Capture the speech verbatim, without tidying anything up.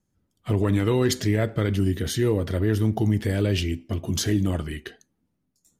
El guanyador és triat per adjudicació a través d'un comitè elegit pel Consell Nòrdic.